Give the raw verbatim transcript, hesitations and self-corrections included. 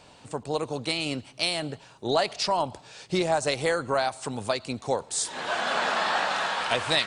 for political gain, and, like Trump, he has a hair graft from a Viking corpse. I think.